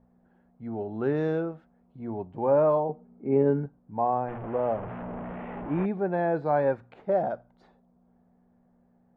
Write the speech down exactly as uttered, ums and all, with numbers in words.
You will live, you will dwell in my love, even as I have kept